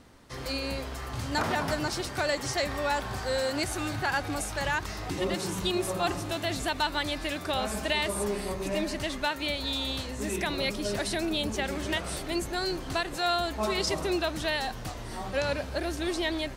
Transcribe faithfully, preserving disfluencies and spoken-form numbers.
I naprawdę w naszej szkole dzisiaj była y, niesamowita atmosfera. Przede wszystkim sport to też zabawa, nie tylko stres. Przy tym się też bawię i zyskam jakieś osiągnięcia różne, więc no, bardzo czuję się w tym dobrze, ro, rozluźnia mnie.